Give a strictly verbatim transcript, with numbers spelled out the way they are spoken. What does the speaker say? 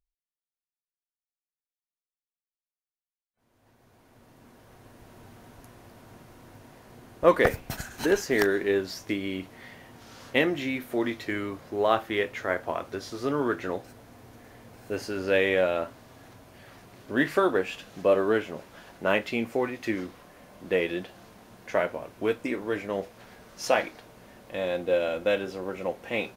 Okay, this here is the M G forty-two Lafayette tripod. This is an original. This is a uh, refurbished but original nineteen forty-two dated tripod with the original sight, and uh, that is original paint.